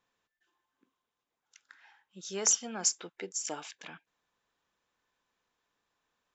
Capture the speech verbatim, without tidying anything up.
если наступит завтра